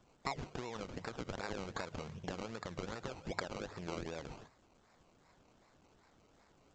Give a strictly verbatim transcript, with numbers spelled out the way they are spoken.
Tuvo un exitoso carrera en el karting, ganando campeonatos y carreras individuales.